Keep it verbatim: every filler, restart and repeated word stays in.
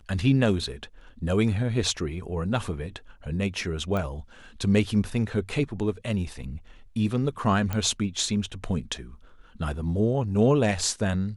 And he knows it, knowing her history, or enough of it, her nature as well, to make him think her capable of anything, even the crime her speech seems to point to, neither more nor less than